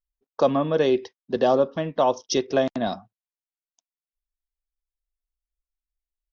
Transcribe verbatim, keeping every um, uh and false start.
commemorate the development of jetliner.